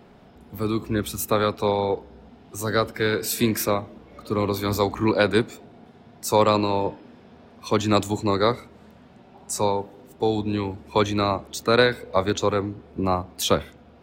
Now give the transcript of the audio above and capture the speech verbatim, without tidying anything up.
Według mnie przedstawia to zagadkę Sfinksa, którą rozwiązał król Edyp, co rano chodzi na dwóch nogach, co w południu chodzi na czterech, a wieczorem na trzech.